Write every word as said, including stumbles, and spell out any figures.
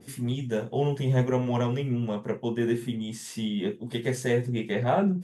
definida ou não tem regra moral nenhuma para poder definir se o que que é certo e o que que é errado,